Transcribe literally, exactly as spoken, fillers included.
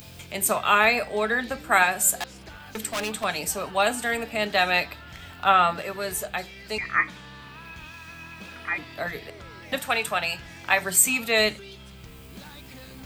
And so I ordered the press of twenty twenty. So it was during the pandemic. Um, it was, I think, or of twenty twenty. I received it